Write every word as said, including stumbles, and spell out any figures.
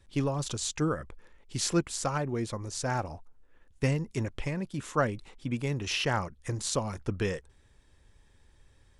He lost a stirrup. He slipped sideways on the saddle. Then, in a panicky fright, he began to shout and saw at the bit.